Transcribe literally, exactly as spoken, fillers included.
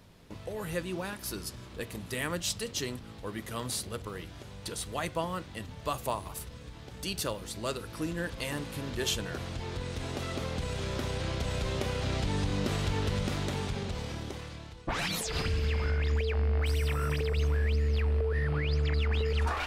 or heavy waxes that can damage stitching or become slippery. Just wipe on and buff off. Detailer's Leather Cleaner and Conditioner.